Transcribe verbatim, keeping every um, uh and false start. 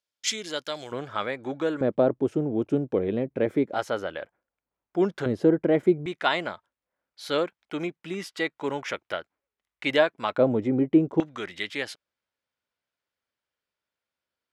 उशीर जाता म्हुणून हांवें गुगल मॅपार पसून वचून पळयलें ट्रॅफिक आसा जाल्यार. पूण थंयसर ट्रॅफिक बी काय ना. सर, तुमी प्लीज चॅक करूंक शकतात. कित्याक म्हाका म्हजी मिटींग खूब गरजेची आसा.